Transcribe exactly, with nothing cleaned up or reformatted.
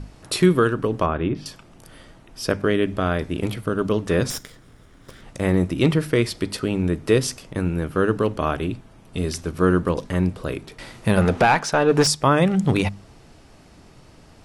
two vertebral bodies separated by the intervertebral disc, and at the interface between the disc and the vertebral body is the vertebral end plate. And on the back side of the spine, we have